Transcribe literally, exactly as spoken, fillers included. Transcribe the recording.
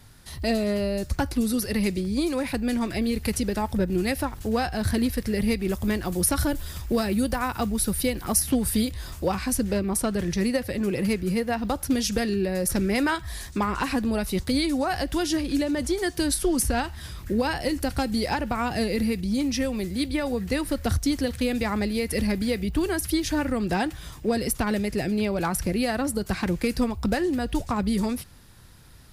أه تقتلوا زوز إرهابيين، واحد منهم أمير كتيبة عقبة بن نافع وخليفة الإرهابي لقمان أبو صخر، ويدعى أبو سفيان الصوفي. وحسب مصادر الجريدة فإنه الإرهابي هذا هبط من جبل سمامة مع أحد مرافقيه وتوجه إلى مدينة سوسة، والتقى بأربعة إرهابيين جاءوا من ليبيا وبدأوا في التخطيط للقيام بعمليات إرهابية بتونس في شهر رمضان، والاستعلامات الأمنية والعسكرية رصدت تحركاتهم قبل ما توقع بهم